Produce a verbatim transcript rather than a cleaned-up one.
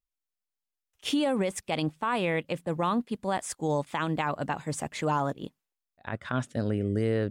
Kia risked getting fired if the wrong people at school found out about her sexuality. I constantly lived